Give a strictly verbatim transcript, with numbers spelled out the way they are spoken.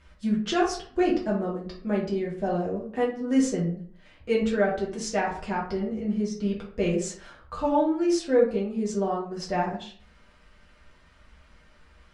You just wait a moment, my dear fellow, and listen, interrupted the staff captain in his deep bass, calmly stroking his long moustache.